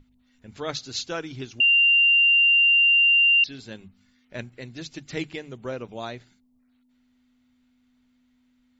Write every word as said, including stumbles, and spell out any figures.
and for us to study His words and, and, and just to take in the bread of life.